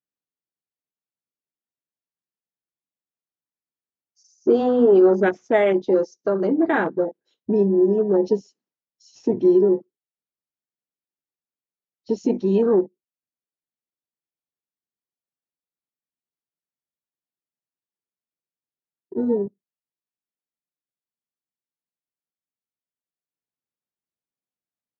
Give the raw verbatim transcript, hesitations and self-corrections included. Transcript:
Sim, os assédios, tô lembrada. Menina, te se seguiram te seguiram? Hum.